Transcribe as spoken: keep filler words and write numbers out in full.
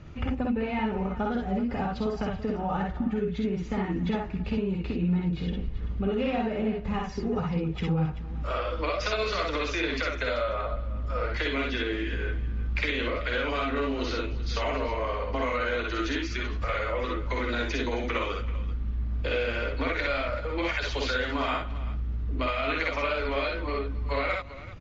ka dambeeyaan warqado adinka aad soo saarteen oo aad ku joojinaysaan jaadka Kenya ka iman jiray ma laga yaabaa inay taasi u ahayd jawaab waxaan soo xasuustaa jaadka ka iman jiray Kenya ayaa waxaan roomusan socono mar hore ayaa joojiyay cudurka covid nineteen oo bilowday marka wax isqorsay ma ma anaga faraad waa